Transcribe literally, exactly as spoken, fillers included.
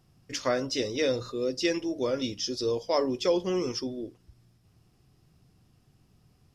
船检验和监督管理职责划入交通运输部。